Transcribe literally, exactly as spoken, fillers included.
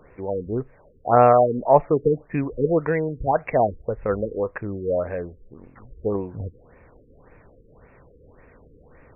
you want to do. Um, also, thanks to Evergreen Podcast. That's our network who uh, has so